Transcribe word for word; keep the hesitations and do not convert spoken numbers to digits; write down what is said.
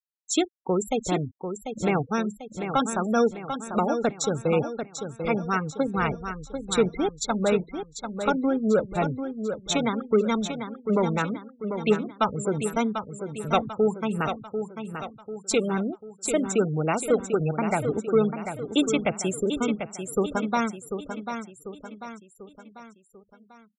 chiếc cối say thần, mèo hoang, con sáo nâu, báu vật trở về, thành hoàng quê ngoài, truyền thuyết trong mây, con nuôi ngựa thần, chuyên án cuối năm, màu nắng, tiếng vọng rừng xanh, vọng khu hai mặt. Truyện ngắn Sân trường mùa lá rụng của nhà văn Đào Hữu Phương, in trên tạp chí Số Thanh, số tháng ba.